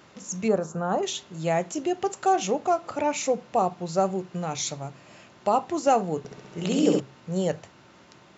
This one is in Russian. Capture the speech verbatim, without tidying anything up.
Сбер, знаешь, я тебе подскажу, как хорошо папу зовут нашего. Папу зовут Лил. Нет.